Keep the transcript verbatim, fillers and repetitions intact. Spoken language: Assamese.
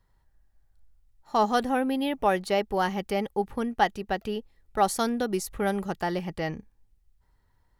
সহধৰ্মিনীৰ পৰ্যায় পোৱাহেঁতেন ওফোন্দ পাতি পাতি প্ৰচণ্ড বিস্ফোৰণ ঘটালেহেঁতেন